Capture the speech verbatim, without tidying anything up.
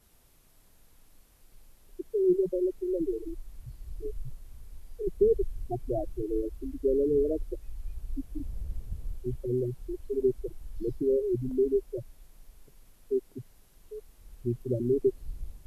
böyle kullanıyorum. Şöyle bir yapıyorlar. Şimdi genel olarak da insanlar sürekli mesela ödülleri de sürekli yüklenmeyi de